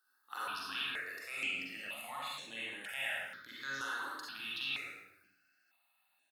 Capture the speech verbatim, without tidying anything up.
I was later detained and forced to make a repair because I worked to be cheated.